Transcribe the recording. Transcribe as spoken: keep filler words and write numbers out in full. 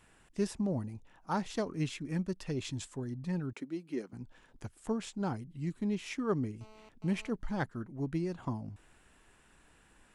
This morning I shall issue invitations for a dinner to be given. The first night you can assure me Mister Packard will be at home.